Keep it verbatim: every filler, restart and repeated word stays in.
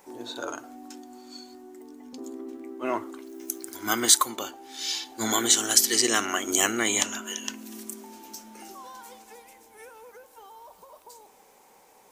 Ya saben. Bueno, no mames, compa. No mames, son las tres de la mañana y a la verga.